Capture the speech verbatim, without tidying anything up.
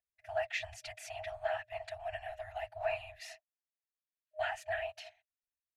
Recollections did seem to lap into one another like waves. Last night,